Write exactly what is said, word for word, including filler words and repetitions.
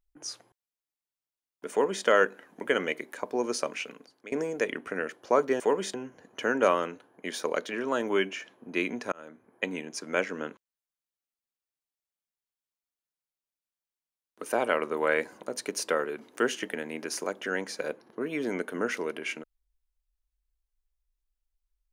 Before we start, we're going to make a couple of assumptions, mainly that your printer is plugged in before we turned on, you've selected your language, date and time, and units of measurement. With that out of the way, let's get started. First, you're going to need to select your ink set. We're using the commercial edition.